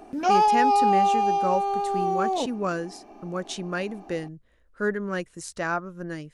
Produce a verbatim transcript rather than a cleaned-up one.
No! The attempt to measure the gulf between what she was and what she might have been hurt him like the stab of a knife.